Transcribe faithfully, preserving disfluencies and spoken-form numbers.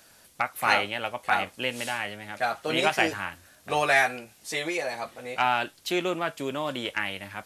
ปลั๊กไฟเงี้ยเราก็ไปเล่นไม่ได้ใช่ไหมครับตัวนี้ก็ใส่ถ่านโรแลนด์ซีรีส์อะไรครับอันนี้ชื่อรุ่นว่า Juno ดี ไอ นะครับ